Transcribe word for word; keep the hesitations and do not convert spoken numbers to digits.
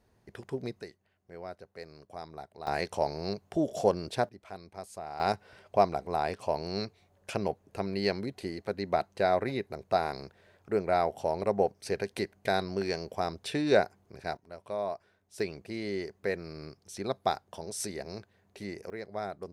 ทุกๆมิติไม่ว่าจะเป็นความหลากหลายของผู้คนชาติพันธุ์ภาษาความหลากหลายของขนบธรรมเนียมวิถีปฏิบัติจารีตต่างๆเรื่องราวของระบบเศรษฐกิจการเมืองความเชื่อนะครับแล้วก็สิ่งที่เป็นศิลปะของเสียงที่เรียกว่าดน